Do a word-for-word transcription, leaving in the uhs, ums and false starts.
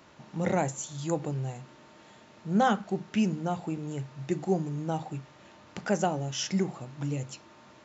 Мразь ебаная. На, купи нахуй мне, бегом нахуй. Показала шлюха, блядь.